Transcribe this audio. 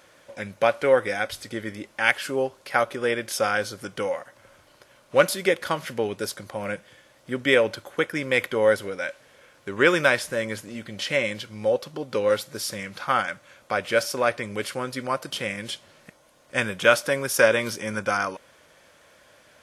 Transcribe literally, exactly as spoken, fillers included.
and butt door gaps to give you the actual calculated size of the door. Once you get comfortable with this component, you'll be able to quickly make doors with it. The really nice thing is that you can change multiple doors at the same time by just selecting which ones you want to change and adjusting the settings in the dialog.